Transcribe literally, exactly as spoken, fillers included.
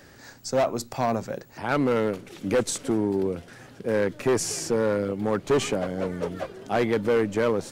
So that was part of it. Hammer gets to uh, kiss uh, Morticia, and I get very jealous.